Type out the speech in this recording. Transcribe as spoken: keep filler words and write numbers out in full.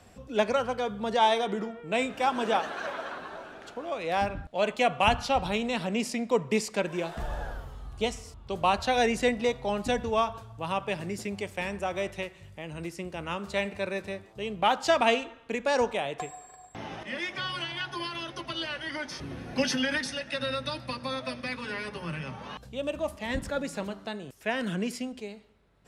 लग रहा था कि मजा आएगा बिडू, नहीं क्या मजा, छोड़ो यार। और क्या बादशाह भाई ने हनी सिंह को डिस कर दिया? यस yes, तो बादशाह का रिसेंटली एक कॉन्सर्ट हुआ, वहां पे हनी सिंह के फैंस आ गए थे एंड हनी सिंह का नाम चैंट कर रहे थे, लेकिन बादशाह भाई प्रिपेयर होके आए थे। यही काम रहेगा तुम्हारा और तो पल्ले आने कुछ कुछ लिरिक्स लिख के दे देता हूं, पापा का कमबैक हो जाएगा तुम्हारे का। ये मेरे को फैंस का भी समझता नहीं, फैन हनी सिंह के